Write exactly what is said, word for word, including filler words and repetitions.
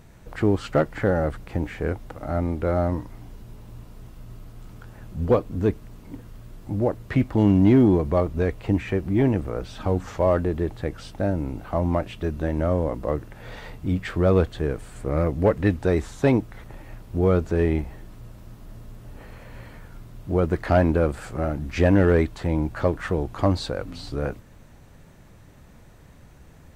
Dual structure of kinship, and um, what the what people knew about their kinship universe. How far did it extend? How much did they know about each relative? Uh, what did they think were the were the kind of uh, generating cultural concepts that